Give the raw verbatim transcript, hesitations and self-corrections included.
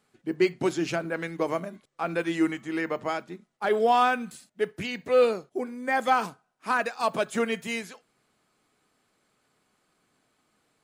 the big position them in government under the Unity Labour Party. I want the people who never had opportunities